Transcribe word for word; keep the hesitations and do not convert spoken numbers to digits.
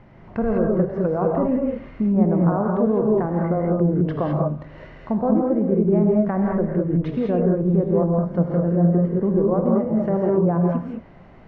prvoj srpskoj operi i njenom autoru Stanislavu Duličkom. Kompozitor i dirigent Stanislav Dulički rođen je hiljadu osamsto sedamdeset druge. godine u selu Jasik